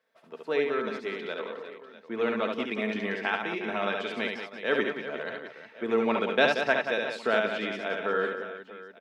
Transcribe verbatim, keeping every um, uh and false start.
the flavor and the stage of that order. We learn about keeping engineers happy and how that just makes everything better. We learn one of the best tech debt strategies I've heard